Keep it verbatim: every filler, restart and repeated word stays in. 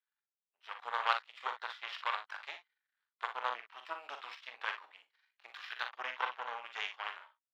যখন আমার কিছু একটা শেষ করার থাকে তখন আমি প্রচন্ড দুশ্চিন্তায় ভুগি, কিন্তু সেটা পরিকল্পনা অনুযায়ী হয় না।